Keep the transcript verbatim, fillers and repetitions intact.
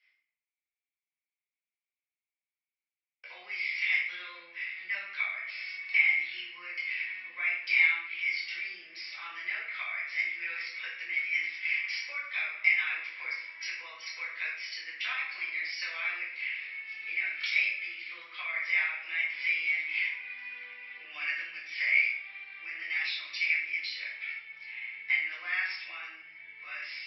always had little note cards, and he would write down his dreams on the note cards, and he would always put them in his sport coat. And I, of course, took all the sport coats to the dry cleaners, so I would, you know, take these little cards out, and I'd see, and one of them would say, win the national championship. And the last one was